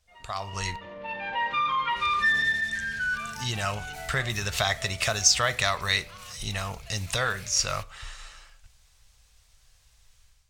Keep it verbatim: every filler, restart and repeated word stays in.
probably, you know, privy to the fact that he cut his strikeout rate, you know, in thirds. So